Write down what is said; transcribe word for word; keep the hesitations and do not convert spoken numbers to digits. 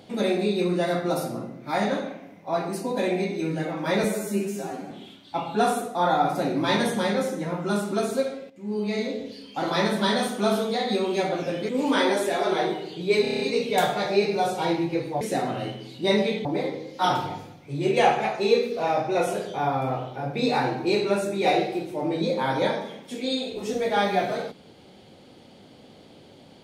करेंगे ये हो जाएगा प्लस वन, है ना, और इसको करेंगे ये हो जाएगा माइनस सिक्स आएगा। अब प्लस और सॉरी माइनस माइनस यहाँ प्लस प्लस टू हो गया ये, और माइनस माइनस प्लस हो गया, ये हो गया बन करके टू माइनस सेवन आई, ये भी देखिए आपका a प्लस आई बी के फॉर्म सेवन आई, यानी कि हमें आ गया। ये भी आपका a plus B I, a plus B I के फॉर्म में ये आ गया, क्योंकि क्वेश्चन में कहा गया था